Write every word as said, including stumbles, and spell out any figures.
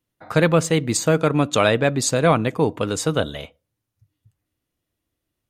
ପାଖରେ ବସାଇ ବିଷୟକର୍ମ ଚଳାଇବା ବିଷୟରେ ଅନେକ ଉପଦେଶ ଦେଲେ ।